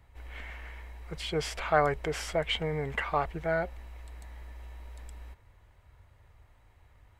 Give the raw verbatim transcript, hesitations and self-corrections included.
Let's just highlight this section and copy that.